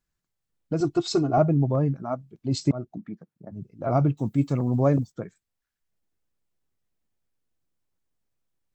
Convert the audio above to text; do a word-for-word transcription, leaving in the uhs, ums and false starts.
لازم تفصل من العاب الموبايل، العاب بلاي ستيشن على الكمبيوتر، يعني الالعاب الكمبيوتر والموبايل مختلف.